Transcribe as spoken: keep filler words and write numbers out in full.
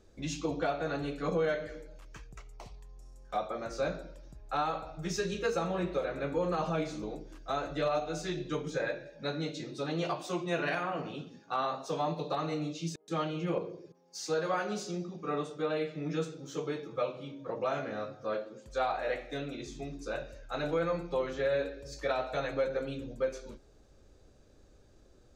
když koukáte na někoho, jak chápeme se, a vy sedíte za monitorem nebo na hajzlu a děláte si dobře nad něčím, co není absolutně reálný a co vám totálně ničí sexuální život. Sledování snímků pro dospělých může způsobit velký problémy, a to ať už třeba erektilní dysfunkce, anebo jenom to, že zkrátka nebudete mít vůbec chuť